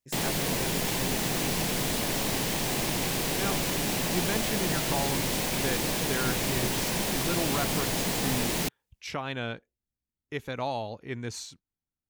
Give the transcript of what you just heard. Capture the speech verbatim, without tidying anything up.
is happening. Now, you mentioned in your columns that there is little reference to China, if at all, in this